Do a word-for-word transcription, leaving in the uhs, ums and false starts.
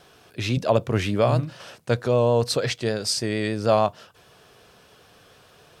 žít, ale prožívat. Mm. Tak uh, co ještě si za